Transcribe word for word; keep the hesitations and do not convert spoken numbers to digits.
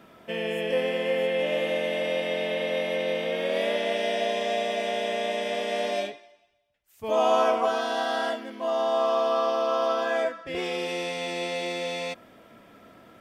Stay for one more beat.